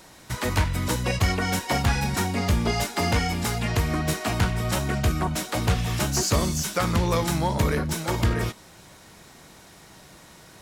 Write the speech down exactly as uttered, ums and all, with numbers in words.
Сонце тонуло в море, в море.